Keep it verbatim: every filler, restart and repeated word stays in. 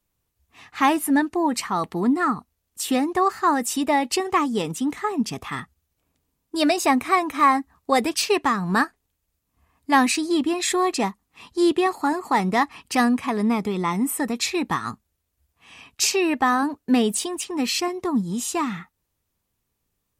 孩子们不吵不闹，全都好奇地睁大眼睛看着他。你们想看看我的翅膀吗？老师一边说着，一边缓缓地张开了那对蓝色的翅膀。翅膀每轻轻地扇动一下，